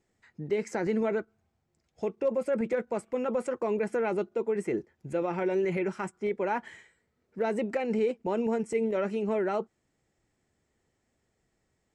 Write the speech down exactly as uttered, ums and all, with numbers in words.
দেশ স্বাধীন হোৱাৰ সত্তৰ বছৰৰ ভিতৰত পঁচপন্ন বছৰ কংগ্ৰেছৰ ৰাজত্ব কৰিছিল জৱাহৰলাল নেহৰু শাস্ত্ৰীৰ পৰা ৰাজীৱ গান্ধী মনমোহন সিং নৰসিংহ ৰাও